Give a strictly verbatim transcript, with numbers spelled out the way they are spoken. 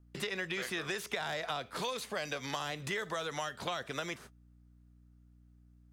To introduce you to this guy, a close friend of mine, dear brother Mark Clark, and let me